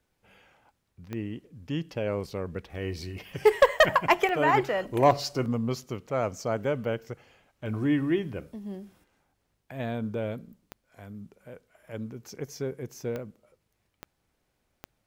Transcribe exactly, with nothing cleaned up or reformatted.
The details are a bit hazy. I can imagine. Lost in the mist of time. So I go back to, and reread them. Mm-hmm. And uh, and uh, and it's it's a it's a